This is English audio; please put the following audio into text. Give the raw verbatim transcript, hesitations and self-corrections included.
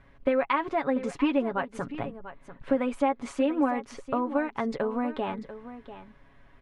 They were evidently disputing about something, for they said the same words over and over again.